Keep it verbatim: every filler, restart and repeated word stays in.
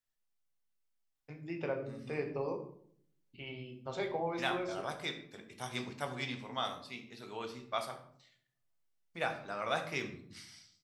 literalmente de todo. Y no sé, ¿cómo ves tú Mirá, la eso? verdad es que te- estás bien, estás muy bien informado, sí, eso que vos decís pasa. Mirá, la verdad es que